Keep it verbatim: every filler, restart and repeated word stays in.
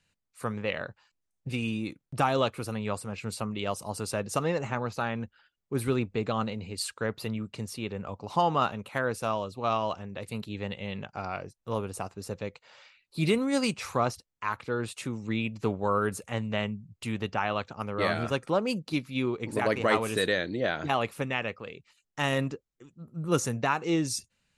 from there. The dialect was something you also mentioned, somebody else also said, something that Hammerstein was really big on in his scripts, and you can see it in Oklahoma and Carousel as well, and I think even in uh, a little bit of South Pacific. He didn't really trust actors to read the words and then do the dialect on their yeah. own. He's like, let me give you exactly like how it is. It in, yeah. Yeah, like phonetically. And listen, that is